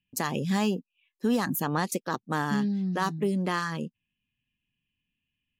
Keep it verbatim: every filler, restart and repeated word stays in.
ใจให้ทุกอย่างสามารถจะกลับมาราบรื่นได้